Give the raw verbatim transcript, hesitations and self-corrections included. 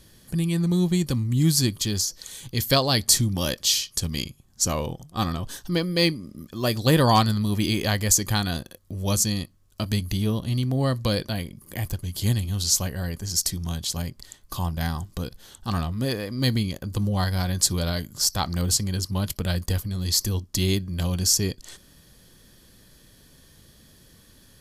in the movie, the music just, it felt like too much to me. So I don't know. I mean, maybe like later on in the movie, it, I guess it kind of wasn't a big deal anymore. But like at the beginning, it was just like, all right, this is too much. Like, calm down. But I don't know. Maybe the more I got into it, I stopped noticing it as much. But I definitely still did notice it.